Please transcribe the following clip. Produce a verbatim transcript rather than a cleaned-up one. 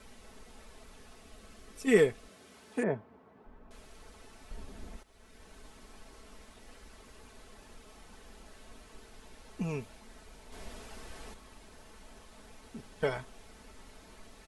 Sì, sì. Mh. Cioè?